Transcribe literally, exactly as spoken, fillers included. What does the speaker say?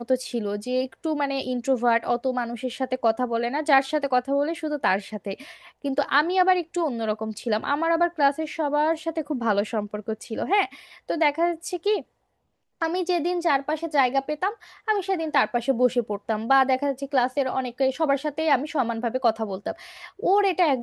মতো ছিল যে একটু মানে ইন্ট্রোভার্ট, অত মানুষের সাথে কথা বলে না, যার সাথে কথা বলে শুধু তার সাথে। কিন্তু আমি আবার একটু অন্যরকম ছিলাম, আমার আবার ক্লাসের সবার সাথে খুব ভালো সম্পর্ক ছিল। হ্যাঁ, তো দেখা যাচ্ছে কি আমি যেদিন চারপাশে জায়গা পেতাম আমি সেদিন তার পাশে বসে পড়তাম, বা দেখা যাচ্ছে ক্লাসের অনেকে সবার সাথেই আমি সমানভাবে কথা বলতাম। ওর এটা